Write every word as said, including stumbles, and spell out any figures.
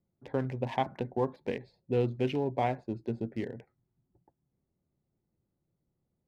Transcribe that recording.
Return to the haptic workspace. Those visual biases disappeared.